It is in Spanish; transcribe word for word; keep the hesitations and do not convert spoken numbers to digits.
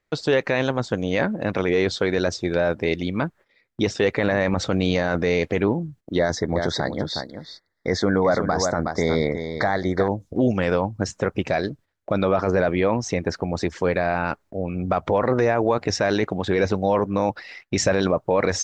Estoy acá en la Amazonía, en realidad yo soy de la ciudad de Lima y estoy acá en la Amazonía de Perú ya hace muchos años. Es un lugar bastante cálido, húmedo, es tropical. Cuando bajas del avión sientes como si fuera un vapor de agua que sale, como si hubieras un horno y sale el vapor. Es